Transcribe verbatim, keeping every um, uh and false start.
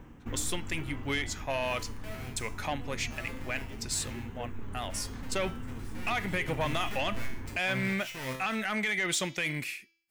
or something you worked hard to accomplish and it went to someone else. So I can pick up on that one. Um, I'm, I'm going to go with something